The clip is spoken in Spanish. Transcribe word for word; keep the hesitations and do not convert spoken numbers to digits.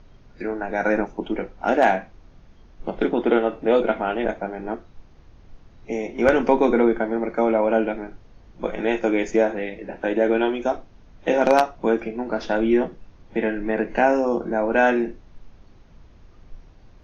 tener una carrera en un futuro. Ahora, construir futuro de otras maneras también, ¿no? Eh, igual un poco creo que cambió el mercado laboral también. En esto que decías de la estabilidad económica, es verdad, puede que nunca haya habido, pero el mercado laboral